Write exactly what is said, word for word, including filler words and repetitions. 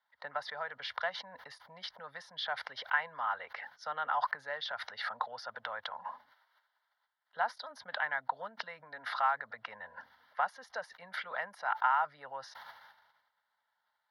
Denn was wir heute besprechen, ist nicht nur wissenschaftlich einmalig, sondern auch gesellschaftlich von großer Bedeutung. Lasst uns mit einer grundlegenden Frage beginnen. Was ist das Influenza-A-Virus?